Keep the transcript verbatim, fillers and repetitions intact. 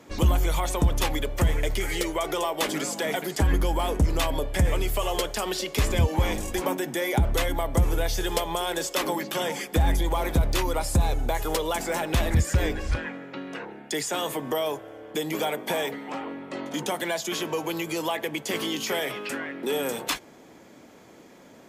When life get hard, someone told me to pray. And kicking you out, girl, I want you to stay. Every time we go out, you know I'ma pay. Only fell on one time and she kissed that away. Think about the day I buried my brother. That shit in my mind is stuck on replay. They asked me why did I do it. I sat back and relaxed and had nothing to say. Take something for bro, then you gotta pay. You talking that street shit, but when you get locked, they be taking your tray. Yeah.